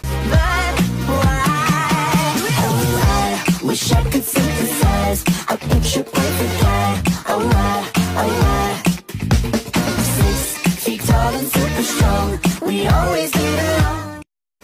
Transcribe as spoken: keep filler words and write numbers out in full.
But why? Oh, I wish I could synthesize a picture perfect guy. Oh, why? Oh, why? Six feet tall and super strong, we always get along.